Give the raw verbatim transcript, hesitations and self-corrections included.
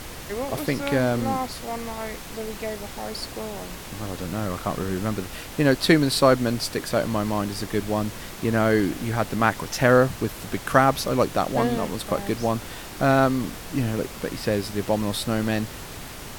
What I was think the um, last one like, that we gave a high score on? Well, I don't know. I can't really remember. You know, Tomb of the Cybermen sticks out in my mind as a good one. You know, you had the Macra Terror with the big crabs. I like that one. Mm, that was quite nice. a good one. Um, you know, like Betty says, the Abominable Snowmen.